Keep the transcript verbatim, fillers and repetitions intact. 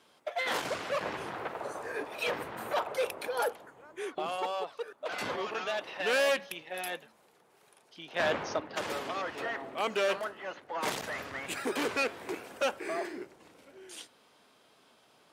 You fucking cunt! Uh, over that head, he had... He had some type of... Oh shit! I'm dead! Someone just blackbanged me. Oh.